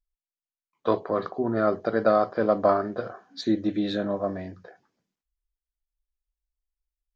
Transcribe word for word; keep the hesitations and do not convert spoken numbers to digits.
Dopo alcune altre date la band si divise nuovamente.